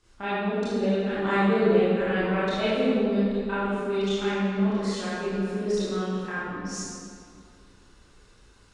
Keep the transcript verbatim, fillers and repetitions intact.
I want to live and I will live, and I grant every moment out of which I am not extracting the fullest amount of happiness.